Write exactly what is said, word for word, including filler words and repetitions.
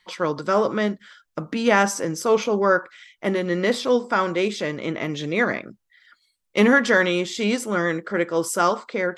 cultural development, a B S in social work, and an initial foundation in engineering. In her journey, she's learned critical self-care